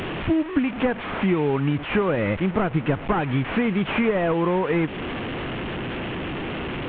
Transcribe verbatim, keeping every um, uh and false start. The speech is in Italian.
pubblicazioni, cioè in pratica paghi sedici euro e